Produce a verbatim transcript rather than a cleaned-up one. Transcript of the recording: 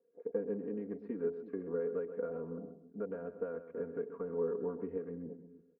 and, and you can see this too, right? Like um, the NASDAQ and Bitcoin were, were behaving